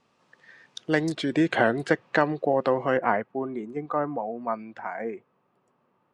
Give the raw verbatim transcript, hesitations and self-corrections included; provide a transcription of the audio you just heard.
拎住啲強積金過到去捱半年應該冇問題